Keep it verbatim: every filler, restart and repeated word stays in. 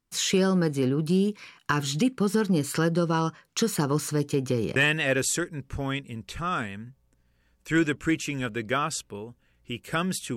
šiel medzi ľudí a vždy pozorne sledoval, čo sa vo svete deje. Then at a certain point in time, through the preaching of the gospel, he comes to